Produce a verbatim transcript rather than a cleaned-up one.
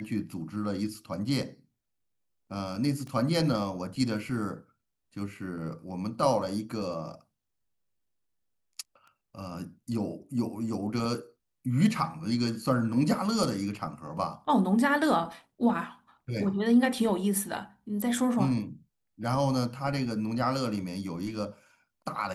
去组织了一次团建。呃，那次团建呢，我记得是就是我们到了一个呃有有有着渔场的一个算是农家乐的一个场合吧。哦，农家乐，哇，我对。觉得应该挺有意思的。你再说说。嗯，然后呢，它这个农家乐里面有一个